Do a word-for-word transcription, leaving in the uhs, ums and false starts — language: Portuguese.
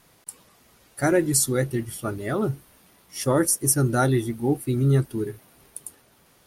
Cara de suéter de flanela? Shorts e sandálias de golfe em miniatura.